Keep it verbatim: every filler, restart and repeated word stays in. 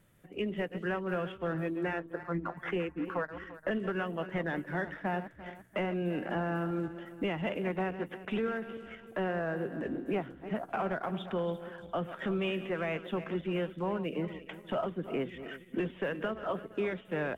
Inzetten belangeloos voor hun naasten, voor hun omgeving, voor een belang wat hen aan het hart gaat. En um, ja, he, inderdaad, het kleurt uh, ja, Ouder Amstel als gemeente waar het zo plezierig wonen is, zoals het is. Dus uh, dat als eerste.